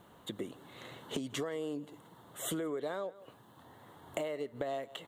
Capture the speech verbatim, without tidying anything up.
to be. He drained fluid out, added back